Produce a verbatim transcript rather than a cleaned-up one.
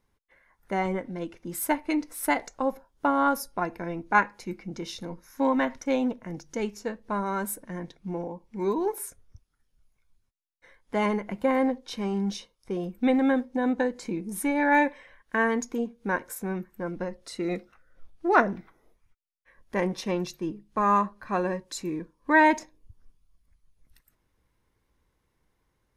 Then make the second set of bars by going back to conditional formatting and data bars and more rules. Then again change the minimum number to zero and the maximum number to one. Then change the bar color to red.